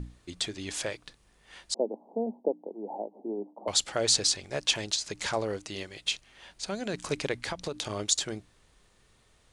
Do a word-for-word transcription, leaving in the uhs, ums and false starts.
to the effect. So the first step that we have here is cross-processing. That changes the color of the image. So I'm going to click it a couple of times to